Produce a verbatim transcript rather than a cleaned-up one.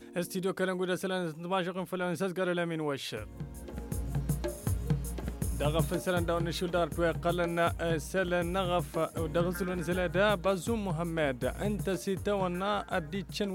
استديو كرنقودة سلان تماشقين فلان سزقر لمن وشر دغف سلان داون نشول دار وقلنا سلان نغف ودغسلون سلادا بازوم محمد انت سيتونا اديتشن